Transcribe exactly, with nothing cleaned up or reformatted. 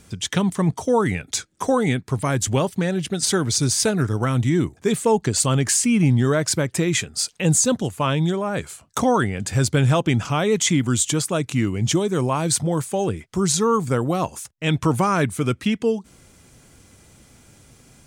come from Corient. Corient provides wealth management services centered around you. They focus on exceeding your expectations and simplifying your life. Corient has been helping high achievers just like you enjoy their lives more fully, preserve their wealth, and provide for the people